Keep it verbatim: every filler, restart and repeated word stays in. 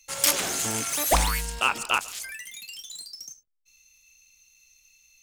Stop, stop.